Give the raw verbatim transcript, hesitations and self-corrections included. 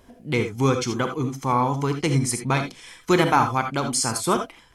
để vừa chủ động ứng phó với tình hình dịch bệnh, vừa đảm bảo hoạt động sản xuất,